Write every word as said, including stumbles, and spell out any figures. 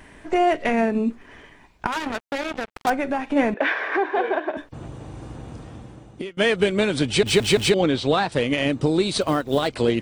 it, and I'm afraid to plug it back in. It may have been minutes of Joe is laughing, and police aren't likely